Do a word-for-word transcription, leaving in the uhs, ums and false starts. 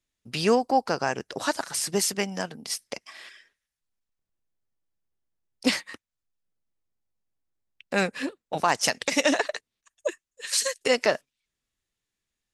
美容効果があるとお肌がスベスベになるんですって。うん。おばあちゃん。で、なんか、